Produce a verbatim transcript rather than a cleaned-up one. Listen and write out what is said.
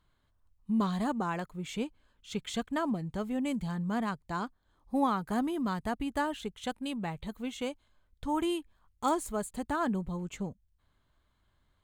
મારા બાળક વિશે શિક્ષકના મંતવ્યોને ધ્યાનમાં રાખતાં, હું આગામી માતાપિતા શિક્ષકની બેઠક વિશે થોડી અસ્વસ્થતા અનુભવું છું.